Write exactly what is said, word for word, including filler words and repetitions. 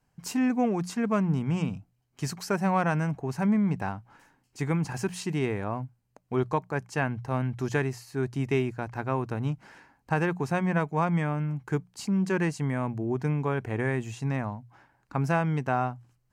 칠공오칠 번님이 기숙사 생활하는 고삼입니다. 지금 자습실이에요. 올 것 같지 않던 두 자릿수 디데이가 다가오더니 다들 고삼이라고 하면 급 친절해지며 모든 걸 배려해 주시네요. 감사합니다.